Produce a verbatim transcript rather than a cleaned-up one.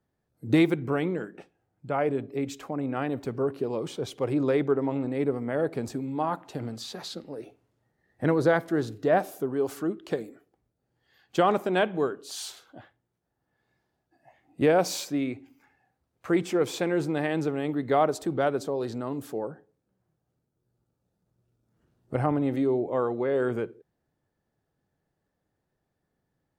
David Brainerd died at age twenty-nine of tuberculosis, but he labored among the Native Americans who mocked him incessantly. And it was after his death the real fruit came. Jonathan Edwards, yes, the preacher of sinners in the hands of an angry God. It's too bad that's all he's known for. But how many of you are aware that